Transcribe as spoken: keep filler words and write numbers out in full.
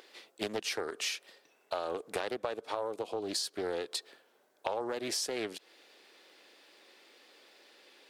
in the church, uh, guided by the power of the Holy Spirit, already saved.